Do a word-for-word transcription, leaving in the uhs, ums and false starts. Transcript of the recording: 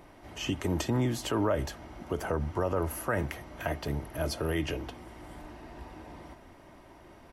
She continues to write, with her brother Frank acting as her agent.